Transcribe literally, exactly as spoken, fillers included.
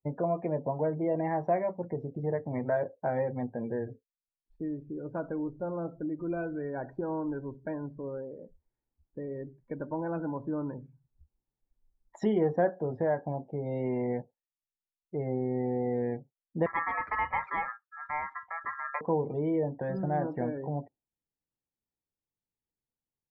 Es como que me pongo al día en esa saga porque sí quisiera comerla a ver, ¿me entendés? Sí, sí, o sea, ¿te gustan las películas de acción, de suspenso, de, de que te pongan las emociones? Sí, exacto, o sea, como que eh, de un poco aburrido, entonces una Mm, ok. versión como